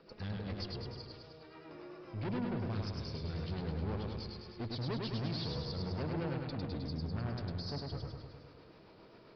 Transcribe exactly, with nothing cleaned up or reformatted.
and exports. Given the vastness of Nigerian waters, its rich resource and the regular activities in the maritime sector,